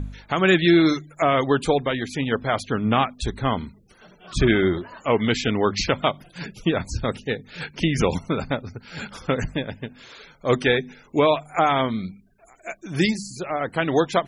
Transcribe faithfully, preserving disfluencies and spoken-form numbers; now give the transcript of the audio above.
How many of you uh, were told by your senior pastor not to come to a mission workshop? Yes, okay. Kiesel. Okay. Well, um, these uh, kind of workshops